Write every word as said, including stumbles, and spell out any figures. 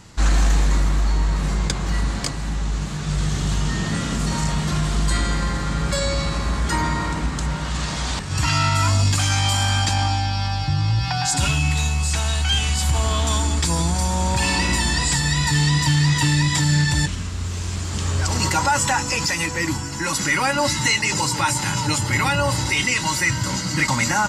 Pasta hecha en el Perú. Los peruanos tenemos pasta. Los peruanos tenemos esto. Recomendada.